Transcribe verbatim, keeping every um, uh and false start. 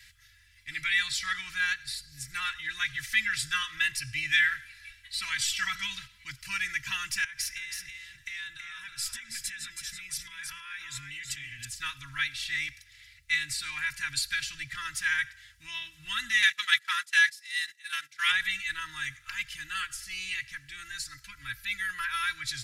Anybody else struggle with that? It's not, you're like, your finger's not meant to be there. So I struggled with putting the contacts in, and uh, I have astigmatism, which means my eye is mutated. It's not the right shape, and so I have to have a specialty contact. Well, one day I put my contacts in, and I'm driving, and I'm like, I cannot see. I kept doing this, and I'm putting my finger in my eye, which is